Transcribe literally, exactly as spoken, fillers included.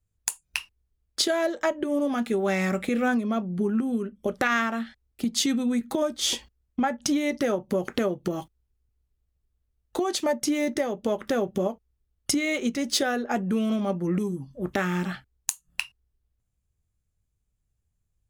Cal adungu ma kiwero ki rangi ma bulu otara kicibo i wi koc ma tye te opok te opok koc ma tye te opok te opok tye ite cal adungu ma bulu otara.